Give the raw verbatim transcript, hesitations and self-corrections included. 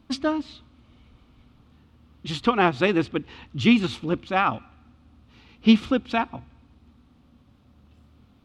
does? I just don't know how to say this, but Jesus flips out. He flips out.